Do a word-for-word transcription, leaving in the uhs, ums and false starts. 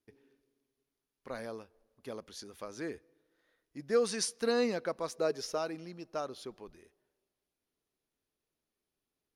para ela o que ela precisa fazer. E Deus estranha a capacidade de Sara em limitar o seu poder.